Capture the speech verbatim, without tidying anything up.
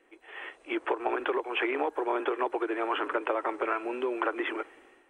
y por momentos lo conseguimos, por momentos no, porque teníamos enfrente a la campeona del mundo, un grandísimo